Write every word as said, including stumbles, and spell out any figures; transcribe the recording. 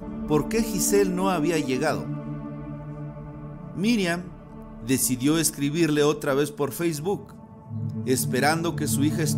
por qué Giselle no había llegado. Miriam decidió escribirle otra vez por Facebook, esperando que su hija